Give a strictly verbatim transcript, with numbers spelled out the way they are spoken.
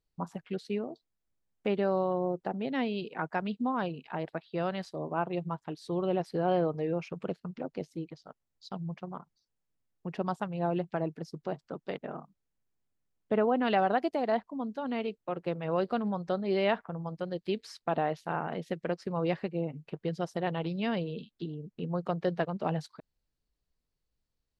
más exclusivos, pero también hay, acá mismo hay, hay regiones o barrios más al sur de la ciudad de donde vivo yo, por ejemplo, que sí, que son, son mucho más, mucho más amigables para el presupuesto, pero, pero bueno, la verdad que te agradezco un montón, Eric, porque me voy con un montón de ideas, con un montón de tips para esa, ese próximo viaje que, que pienso hacer a Nariño y, y, y muy contenta con todas las sugerencias.